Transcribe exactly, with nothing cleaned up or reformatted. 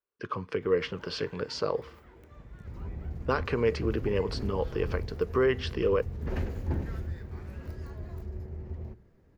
the configuration of the signal itself. That committee would have been able to note the effect of the bridge, the O S